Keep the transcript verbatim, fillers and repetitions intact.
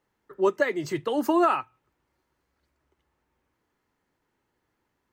我带你去兜风啊